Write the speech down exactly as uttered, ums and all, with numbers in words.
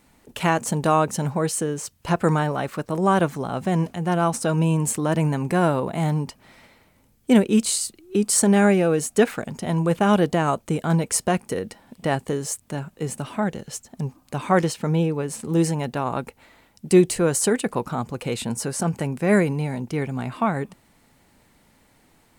Cats and dogs and horses pepper my life with a lot of love, and, and that also means letting them go. And, you know, each each scenario is different, and without a doubt, the unexpected death is the is the hardest. And the hardest for me was losing a dog due to a surgical complication, so something very near and dear to my heart.